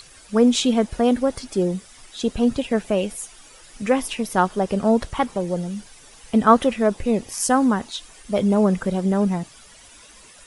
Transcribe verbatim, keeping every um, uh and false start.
When she had planned what to do, she painted her face, dressed herself like an old peddler woman, and altered her appearance so much that no one could have known her.